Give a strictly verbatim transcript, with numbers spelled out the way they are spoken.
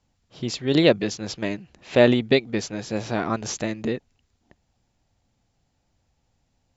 He's really a businessman, fairly big business as I understand it.